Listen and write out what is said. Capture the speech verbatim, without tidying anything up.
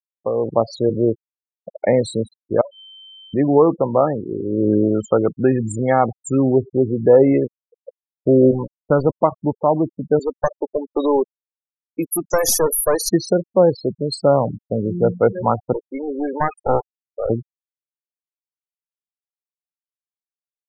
vai ser é essencial. Digo eu também, ou seja, podes desenhar tu as tuas ideias, ou tens a parte do tablet e tens a parte do computador. E tu tens Surface e Surface, atenção, tens os Surface mais fraquinhos e os mais fortes.